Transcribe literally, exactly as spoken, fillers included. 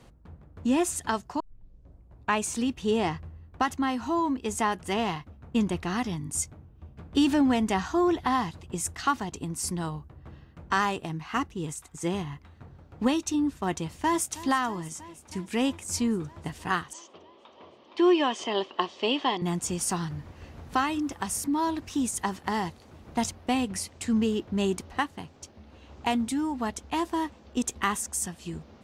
Yes, of course. I sleep here, but my home is out there, in the gardens. Even when the whole earth is covered in snow, I am happiest there, waiting for the first flowers to break through the frost. Do yourself a favor, Nancy-san. Find a small piece of earth that begs to be made perfect, and do whatever it asks of you.